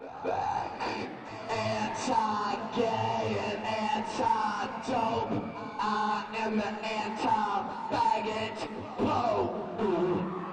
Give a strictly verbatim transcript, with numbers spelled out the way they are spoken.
Anti-gay and anti-dope, I am the anti-faggot Pope.